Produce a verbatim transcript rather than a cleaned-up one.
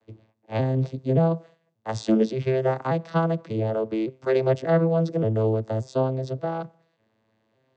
And, you know, as soon as you hear that iconic piano beat, pretty much everyone's gonna know what that song is about.